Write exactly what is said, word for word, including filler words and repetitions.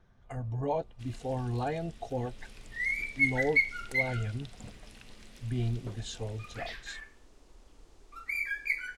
are brought before Lion Court, Lord Lion being the sole judge.